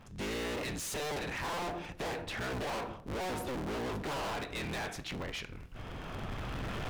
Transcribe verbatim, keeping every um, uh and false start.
did and said and how that turned out was the will of God in that situation.